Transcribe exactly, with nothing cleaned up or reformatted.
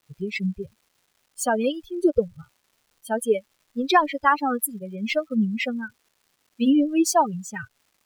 普爹生变。小莲一听就懂了，小姐，您这样是搭上了自己的人生和名声啊。凌云微笑了一下，